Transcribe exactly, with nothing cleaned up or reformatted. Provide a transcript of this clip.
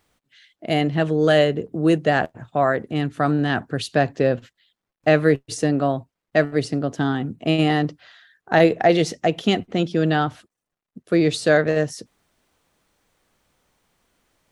and have led with that heart and from that perspective every single, every single time. And I, I just, I can't thank you enough for your service,